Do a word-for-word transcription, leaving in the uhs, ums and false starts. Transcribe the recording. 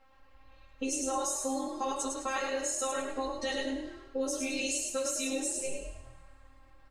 He saw small parts of fire soaring from Dylan, who was released posthumously.